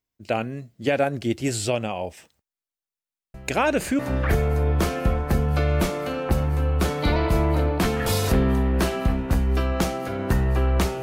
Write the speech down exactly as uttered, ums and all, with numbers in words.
dann, ja, dann geht die Sonne auf. Gerade für...